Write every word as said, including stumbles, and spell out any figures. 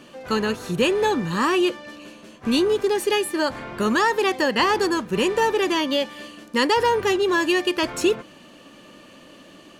この秘伝のマー油、ニンニクのスライスをごま油とラードのブレンド油で揚げ、ななだんかいにも揚げ分けたチップ